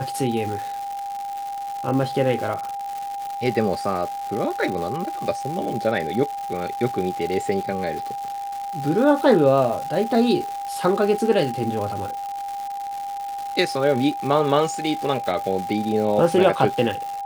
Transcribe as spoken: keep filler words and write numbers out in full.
きついゲーム。あんま弾けないから。え、でもさ、ブルーアーカイブなんだかんだそんなもんじゃないの？よく、よく見て冷静に考えると。ブルーアーカイブは、だいたいさんかげつぐらいで天井が溜まる。え、それをマン、マンスリーとなんか、このデイリーの。マンスリーは買ってない。